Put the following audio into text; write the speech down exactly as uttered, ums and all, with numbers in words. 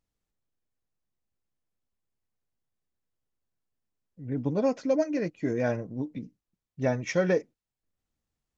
Ve bunları hatırlaman gerekiyor. Yani bu, yani şöyle